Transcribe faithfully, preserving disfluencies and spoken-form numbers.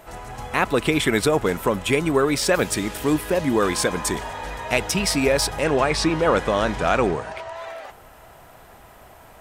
Application is open from January seventeenth through February seventeenth at T C S N Y C marathon dot org.